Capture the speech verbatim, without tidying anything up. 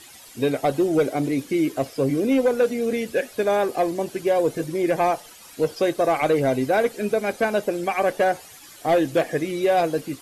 للعدو الأمريكي الصهيوني والذي يريد احتلال المنطقة وتدميرها والسيطرة عليها. لذلك عندما كانت المعركة البحرية التي